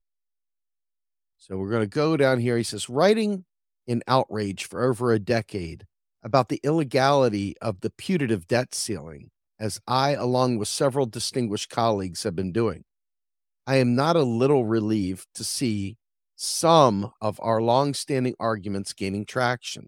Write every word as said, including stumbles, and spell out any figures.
So we're going to go down here. He says, writing in outrage for over a decade about the illegality of the putative debt ceiling, as I, along with several distinguished colleagues, have been doing, I am not a little relieved to see some of our longstanding arguments gaining traction.